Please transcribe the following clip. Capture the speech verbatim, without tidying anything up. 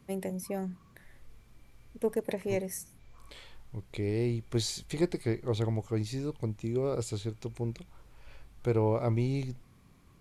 la intención. ¿Tú qué prefieres? Ok, pues fíjate que, o sea, como coincido contigo hasta cierto punto, pero a mí